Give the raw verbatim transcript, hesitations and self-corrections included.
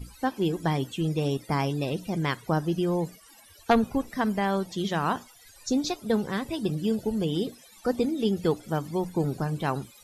phát biểu bài chuyên đề tại lễ khai mạc qua video. Ông Kurt Campbell chỉ rõ, chính sách Đông Á-Thái Bình Dương của Mỹ có tính liên tục và vô cùng quan trọng.